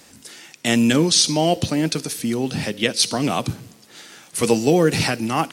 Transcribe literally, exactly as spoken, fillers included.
And no small plant of the field had yet sprung up, for the Lord had not